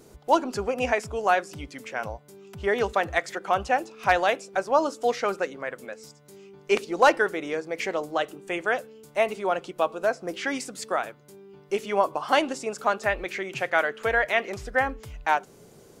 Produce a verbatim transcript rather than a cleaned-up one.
Welcome to Whitney High School Live's YouTube channel. Here you'll find extra content, highlights, as well as full shows that you might have missed. If you like our videos, make sure to like and favorite, and if you want to keep up with us, make sure you subscribe. If you want behind the scenes content, make sure you check out our Twitter and Instagram at